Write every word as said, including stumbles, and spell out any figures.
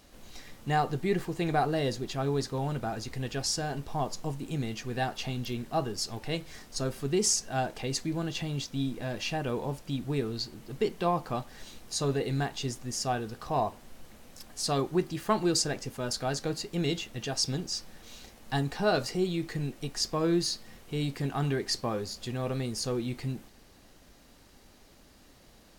Now, the beautiful thing about layers, which I always go on about, is you can adjust certain parts of the image without changing others, okay? So for this uh, case, we want to change the uh, shadow of the wheels a bit darker so that it matches the side of the car. So with the front wheel selected first, guys, go to Image, Adjustments, and Curves. Here you can expose, here you can underexpose, do you know what I mean? So you can